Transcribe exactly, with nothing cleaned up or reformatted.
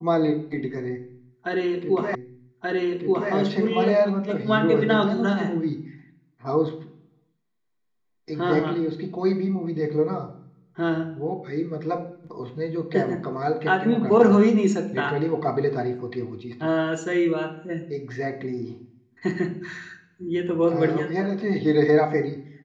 वालिड करे। अरे वो कितने अरे वो कितने अक्षय हाउसफुल कुमार यार अक्षय मतलब कुमार हीरो के है, बिना देखना ना अधूरा उसकी है। Movie house. हाँ एग्जैक्टली हाँ exactly, उसकी कोई भी मूवी देख लो ना, हाँ। वो भाई मतलब उसने जो क्या कमाल की एक्टिंग आदमी वो बोर करता हो है, ही नहीं सकता। लिटरली वो काबिले तारीफ होती है वो चीज तो। हाँ सही बात है। Exactly exactly. ये तो बहुत बढ़िया था। यार ऐसे हेरा हेरा फेरी